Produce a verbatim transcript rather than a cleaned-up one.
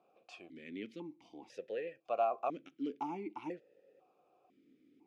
Too many of them, possibly. But I, I'm look, I, I,